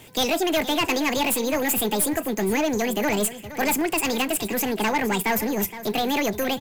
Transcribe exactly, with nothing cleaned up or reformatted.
que el régimen de Ortega también habría recibido unos sesenta y cinco punto nueve millones de dólares por las multas a migrantes que cruzan Nicaragua rumbo a Estados Unidos entre enero y octubre